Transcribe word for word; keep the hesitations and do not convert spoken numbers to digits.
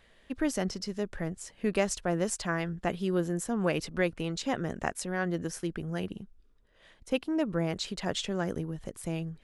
He presented to the prince, who guessed by this time that he was in some way to break the enchantment that surrounded the sleeping lady. Taking the branch, he touched her lightly with it, saying,